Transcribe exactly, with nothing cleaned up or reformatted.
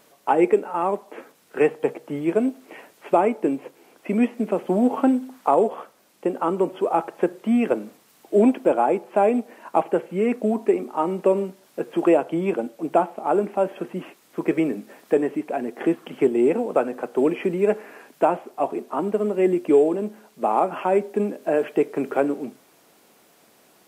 Eigenart respektieren. Zweitens, sie müssen versuchen, auch den anderen zu akzeptieren und bereit sein, auf das je Gute im anderen äh, zu reagieren und das allenfalls für sich zu gewinnen. Denn es ist eine christliche Lehre oder eine katholische Lehre, dass auch in anderen Religionen Wahrheiten äh, stecken können und